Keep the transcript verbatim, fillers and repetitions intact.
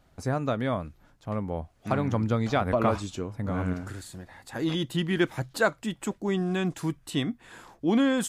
한다면 저는 뭐 활용 점정이지 않을까 빨라지죠. 생각합니다. 네. 그렇습니다. 자, 이 디비를 바짝 뒤쫓고 있는 두 팀. 오늘